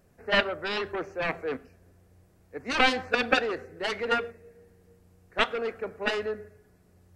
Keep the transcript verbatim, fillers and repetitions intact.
To have a very poor self-image. If you find somebody that's negative, constantly complaining,